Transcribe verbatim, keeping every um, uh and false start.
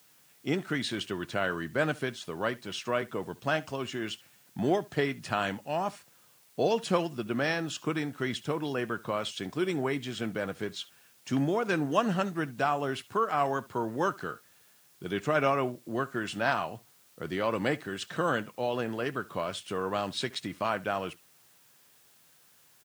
Increases to retiree benefits, the right to strike over plant closures, more paid time off. All told, the demands could increase total labor costs, including wages and benefits, to more than one hundred dollars per hour per worker. The Detroit Auto Workers now, or the automakers' current all-in labor costs are around sixty-five dollars.